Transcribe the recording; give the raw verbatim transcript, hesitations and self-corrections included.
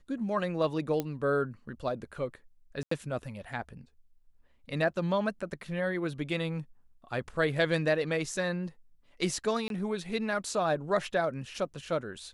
"Good morning, lovely golden bird," replied the cook, as if nothing had happened. "And at the moment that the canary was beginning, 'I pray heaven that it may send,' a scullion who was hidden outside rushed out and shut the shutters.